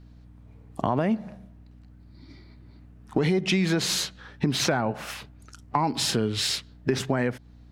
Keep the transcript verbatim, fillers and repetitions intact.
Are they? Well, here Jesus himself answers this way of